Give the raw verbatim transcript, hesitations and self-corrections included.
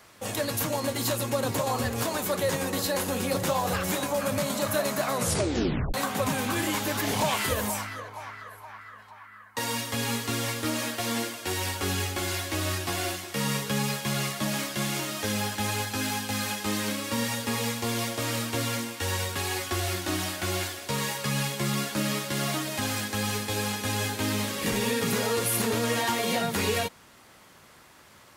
Kan du tro men det känns som bara planet. Kom vi fuckar ur, det känns nog helt galet. Vill du vara med mig, jag tar inte ansvar. Allihopa nu, nu river vi haket.